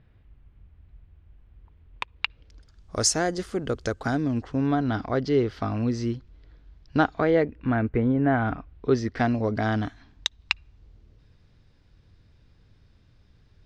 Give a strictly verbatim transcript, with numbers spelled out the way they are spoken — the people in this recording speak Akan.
Ɔsaagyefo Doctor Kwame Nkrumah na ɔgye fanwodzi na ɔyɛ mampanyin a odzi kan wɔ Ghana.